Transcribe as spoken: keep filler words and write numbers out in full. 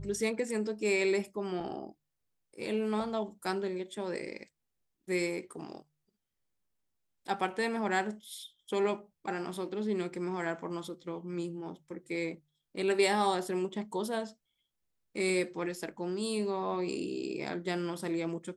inclusive que siento que él es como, él no anda buscando el hecho de, de como, aparte de mejorar solo para nosotros, sino que mejorar por nosotros mismos, porque él había dejado de hacer muchas cosas eh, por estar conmigo y él ya no salía mucho